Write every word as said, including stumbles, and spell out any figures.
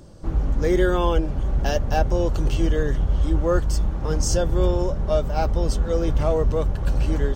Later on at Apple Computer, he worked on several of Apple's early PowerBook computers.